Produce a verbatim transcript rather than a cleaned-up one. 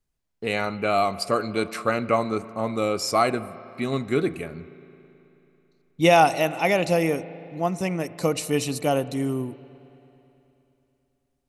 and uh, I'm starting to trend on the on the side of feeling good again. Yeah, and I got to tell you, one thing that Coach Fish has got to do